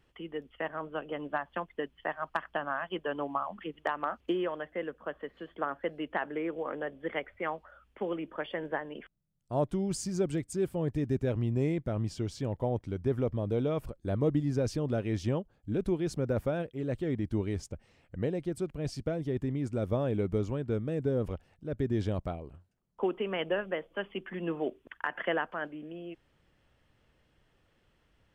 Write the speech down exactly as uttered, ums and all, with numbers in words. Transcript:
de différentes organisations puis de différents partenaires et de nos membres, évidemment. Et on a fait le processus, là, en fait, d'établir notre direction pour les prochaines années. En tout, six objectifs ont été déterminés. Parmi ceux-ci, on compte le développement de l'offre, la mobilisation de la région, le tourisme d'affaires et l'accueil des touristes. Mais l'inquiétude principale qui a été mise de l'avant est le besoin de main-d'œuvre. La P D G en parle. Côté main-d'œuvre, bien, ça, c'est plus nouveau. Après la pandémie,